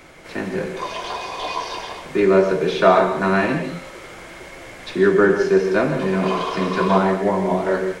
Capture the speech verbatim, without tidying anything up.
tend to be less of a shock nine to your bird system. They don't seem to mind warm water.